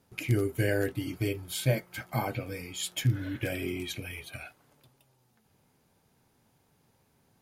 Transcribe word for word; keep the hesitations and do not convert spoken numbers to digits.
Chiaverini then sacked Ardiles two days later.